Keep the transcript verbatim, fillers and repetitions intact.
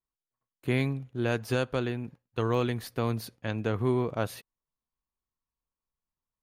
King, Led Zeppelin, The Rolling Stones, and The Who as